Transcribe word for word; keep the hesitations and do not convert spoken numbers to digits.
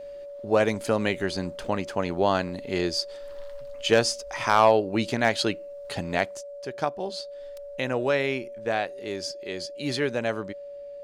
wedding filmmakers in twenty twenty-one is just how we can actually connect to couples in a way that is is easier than ever before.